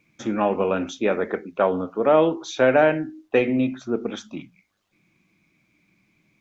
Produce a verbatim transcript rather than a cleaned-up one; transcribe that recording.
Nacional Valencià de Capital Natural seran tècnics de prestigi.